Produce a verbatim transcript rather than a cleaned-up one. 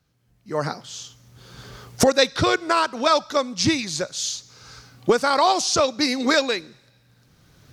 your house. For they could not welcome Jesus without also being willing